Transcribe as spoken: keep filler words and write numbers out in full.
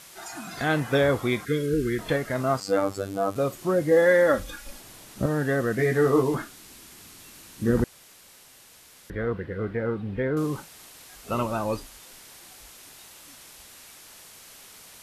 And there we go, we've taken ourselves another frigate. Oh, doo-ba-dee-doo. Doo-ba-doo-doo-doo-doo. Don't know what that was.